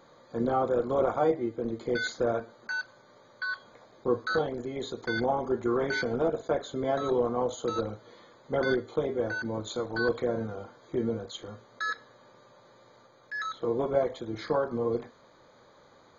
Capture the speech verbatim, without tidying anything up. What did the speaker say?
And now the Moda high beep indicates that we're playing these at the longer duration, and that affects manual and also the memory playback modes that we'll look at in a few minutes here. So we'll go back to the short mode.